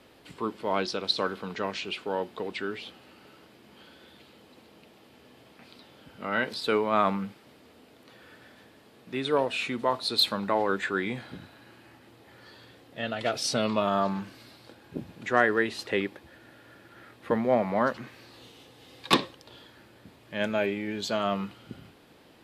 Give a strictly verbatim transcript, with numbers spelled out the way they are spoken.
fruit flies that I started from Josh's Frog Cultures. Alright, so um, these are all shoe boxes from Dollar Tree. And I got some um, dry erase tape from Walmart. And I use um,